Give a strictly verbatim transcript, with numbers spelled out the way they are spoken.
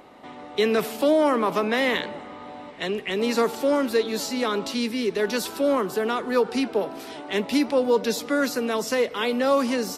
in the form of a man. And, and these are forms that you see on T V. They're just forms. They're not real people. And people will disperse and they'll say, I know his